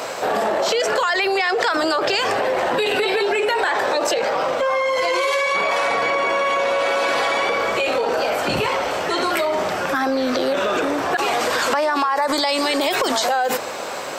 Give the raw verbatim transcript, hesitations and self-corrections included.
She's calling me. I'm coming, okay? We'll, we'll, we'll bring them back outside. Take over. Yes, ठीक है? तो तुम लोग. I'm late. भाई हमारा भी लाइन में है कुछ.